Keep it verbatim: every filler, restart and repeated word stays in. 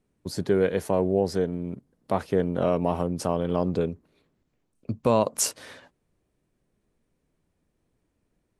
to do it if I was in back in uh, my hometown in London. But